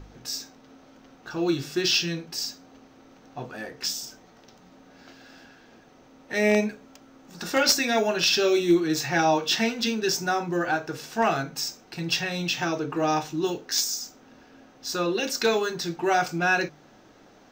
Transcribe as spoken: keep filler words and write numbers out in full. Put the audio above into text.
It's coefficient of x. And the first thing I want to show you is how changing this number at the front can change how the graph looks. So let's go into Graphmatic.